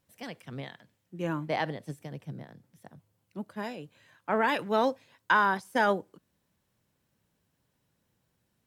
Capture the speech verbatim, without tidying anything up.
it's going to come in. Yeah. The evidence is going to come in. So. Okay. All right. Well, uh, so